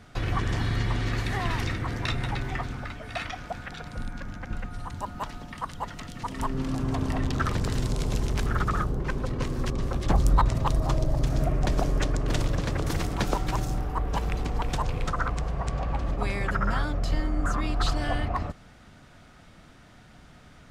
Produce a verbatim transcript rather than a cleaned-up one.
Where the mountains reach like